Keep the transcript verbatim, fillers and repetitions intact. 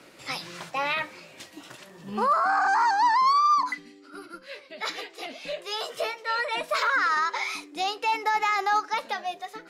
살짝. 음. 오!任天堂でさ、任天堂であのお菓子食べるとさ、